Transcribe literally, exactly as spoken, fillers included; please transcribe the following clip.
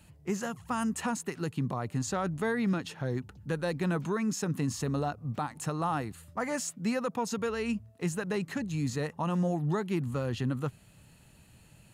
is a fantastic looking bike, and so I'd very much hope that they're gonna bring something similar back to life. I guess the other possibility is that they could use it on a more rugged version of the